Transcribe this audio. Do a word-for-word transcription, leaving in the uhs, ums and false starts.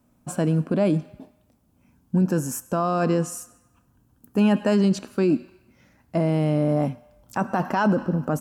passarinho por aí. Muitas histórias. Tem até gente que foi é, atacada por um passarinho.